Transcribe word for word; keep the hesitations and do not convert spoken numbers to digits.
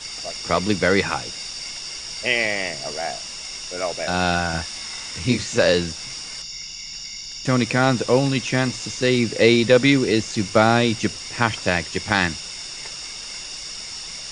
Probably very high. Yeah, all right. But all bad. Uh, he says, Tony Khan's only chance to save A E W is to buy J- hashtag Japan.